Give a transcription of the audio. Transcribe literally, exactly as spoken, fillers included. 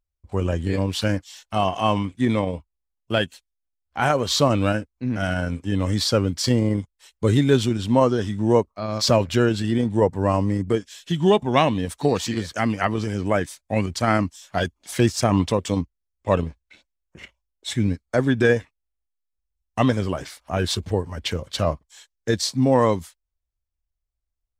Or like, you yeah. know what I'm saying? Uh, um, you know, like I have a son, right? Mm-hmm. And, you know, he's seventeen, but he lives with his mother. He grew up uh, South Jersey. He didn't grow up around me, but he grew up around me, of course. He yeah. was, I mean, I was in his life all the time. I FaceTime and talk to him, pardon me, excuse me, every day. I'm in his life. I support my child. child. It's more of,